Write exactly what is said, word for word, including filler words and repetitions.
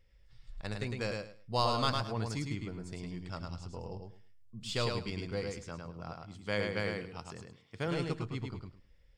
And I think that while I might have one or two people in the team who can pass the ball, Shelby being the greatest example of that, he's very, very good at passing. If only a couple of people can